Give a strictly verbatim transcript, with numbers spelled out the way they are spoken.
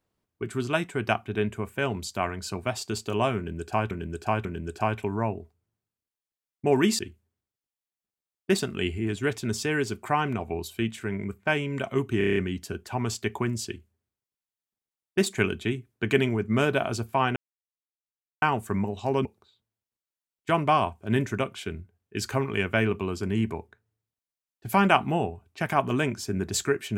which was later adapted into a film starring Sylvester Stallone in the title in the title in the title role. More recently, recently he has written a series of crime novels featuring the famed opium eater Thomas De Quincey. This trilogy, beginning with Murder as a Fine Art from Mulholland Books, John Barth, An Introduction, is currently available as an ebook. To find out more, check out the links in the description